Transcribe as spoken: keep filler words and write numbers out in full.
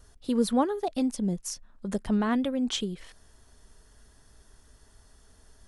He was one of the intimates of the commander-in-chief.